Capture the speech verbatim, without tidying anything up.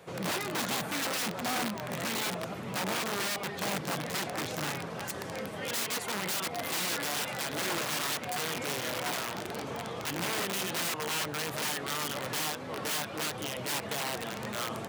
I knew I needed to have a long race like run, or got, got lucky and got that, and um,